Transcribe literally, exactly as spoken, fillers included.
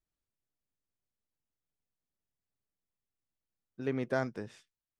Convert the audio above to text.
Limitantes.